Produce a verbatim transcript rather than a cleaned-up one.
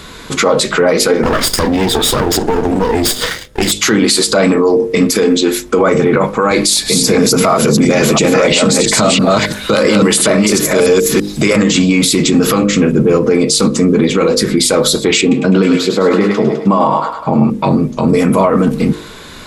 we've tried to create over the last ten years or so is a building that is is truly sustainable in terms of the way that it operates, in terms of the fact that we're there for generations to come, but in respect of the, the energy usage and the function of the building, it's something that is relatively self-sufficient and leaves a very little mark on, on, on the environment in